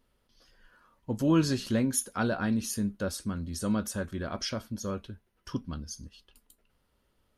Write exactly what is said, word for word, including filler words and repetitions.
Obwohl sich längst alle einig sind, dass man die Sommerzeit wieder abschaffen sollte, tut man es nicht.